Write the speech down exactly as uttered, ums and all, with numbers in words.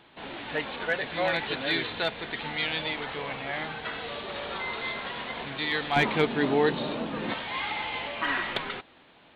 Takes credit if you wanted to do stuff with the community, would go in there and do your My Coke rewards.